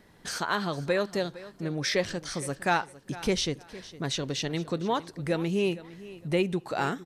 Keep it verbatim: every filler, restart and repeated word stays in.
מחאה הרבה יותר ממושכת, חזקה, עיקשת, מאשר בשנים קודמות, גם היא די דוקאה.